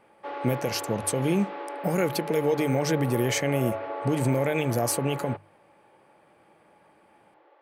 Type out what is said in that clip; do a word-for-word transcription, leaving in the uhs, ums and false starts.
meter štvorcový. Ohrev teplej vody môže byť riešený buď vnoreným zásobníkom